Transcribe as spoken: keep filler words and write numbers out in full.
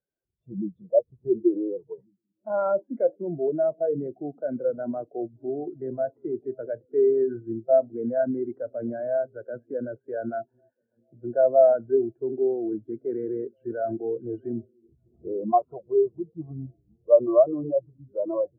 chingatitembererwe. Tikatomboona paine kukandirana makobvu nematete pakati peZimbabwe neAmerica panyaya dzakasiyana siyana dzingava dzeutongo hwejekerere, zvirango nezvimwe. Mashoko ekuti vanhu vanonyatsokudzana